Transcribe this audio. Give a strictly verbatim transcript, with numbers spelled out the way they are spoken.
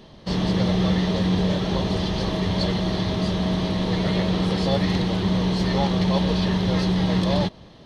Publish it,